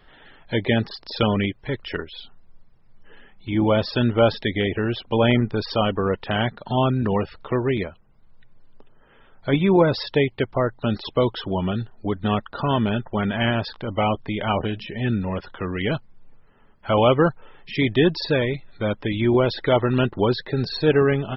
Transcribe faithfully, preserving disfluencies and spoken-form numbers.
against Sony Pictures. U S investigators blamed the cyber attack on North Korea. A U S State Department spokeswoman would not comment when asked about the outage in North Korea. However, she did say that the U S government was considering